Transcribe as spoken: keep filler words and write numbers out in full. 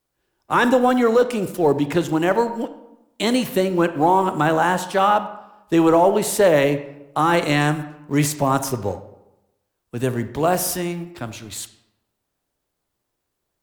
I'm the one you're looking for, because whenever anything went wrong at my last job, they would always say, I am responsible. With every blessing comes responsibility.